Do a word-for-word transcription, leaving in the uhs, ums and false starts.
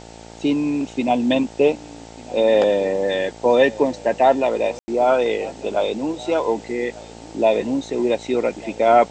sin finalmente eh, poder constatar la veracidad de, de la denuncia o que la denuncia hubiera sido ratificada